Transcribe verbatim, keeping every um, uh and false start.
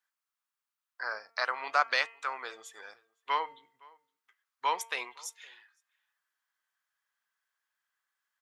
É, era um mundo abertão mesmo, assim, né? Bom, bons tempos.